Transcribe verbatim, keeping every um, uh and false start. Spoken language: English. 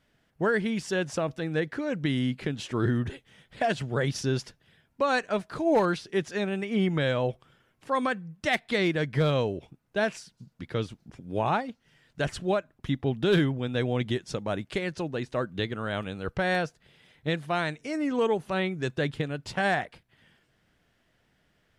where he said something that could be construed as racist. But, of course, it's in an email from a decade ago. That's because, why? That's what people do when they want to get somebody canceled. They start digging around in their past and find any little thing that they can attack.